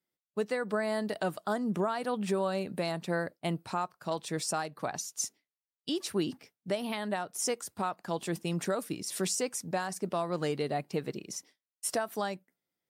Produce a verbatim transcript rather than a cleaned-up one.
with their brand of unbridled joy, banter, and pop culture side quests. Each week, they hand out six pop culture-themed trophies for six basketball-related activities. Stuff like